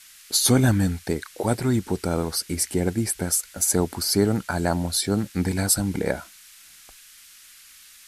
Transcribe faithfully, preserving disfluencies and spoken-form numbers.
Solamente cuatro diputados izquierdistas se opusieron a la moción de la Asamblea.